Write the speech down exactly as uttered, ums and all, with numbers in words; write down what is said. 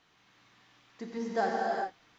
ты пиздатый.